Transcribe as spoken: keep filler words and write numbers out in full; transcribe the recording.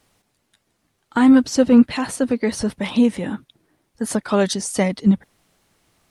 "I'm observing passive-aggressive behavior," the psychologist said in a